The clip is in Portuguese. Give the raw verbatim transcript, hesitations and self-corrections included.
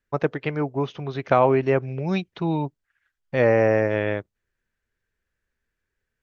até porque meu gosto musical ele é muito é,